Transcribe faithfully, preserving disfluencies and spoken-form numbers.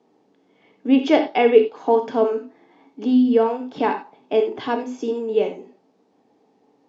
Richard Eric Holttum Lee Yong Kiat and Tham Sien Yen